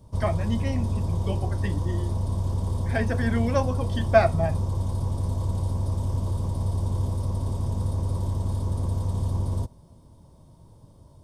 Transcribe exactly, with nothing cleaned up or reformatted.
ก่อนหน้านี้ก็ยังเห็นตัวปกติดีใครจะไปรู้แล้วว่าเขาคิดแบบนั้น